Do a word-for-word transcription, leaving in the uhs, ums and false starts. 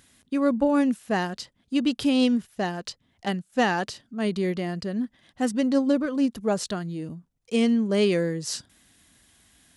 You were born fat, you became fat, and fat, my dear Danton, has been deliberately thrust on you, in layers.